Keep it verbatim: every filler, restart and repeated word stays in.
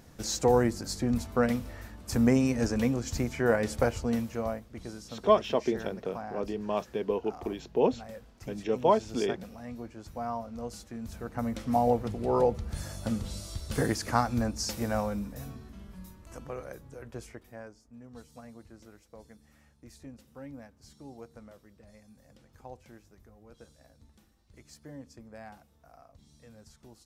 The stories that students bring to me as an English teacher, I especially enjoy because it's something Scott Shopping Centre, Radin Mas Neighbourhood um, Police Post, and Jervois Lane. Second language as well, and those students who are coming from all over the world and various continents, you know, and, and our district has numerous languages that are spoken. These students bring that to school with them every day, and, and the cultures that go with it, and experiencing that um, in a school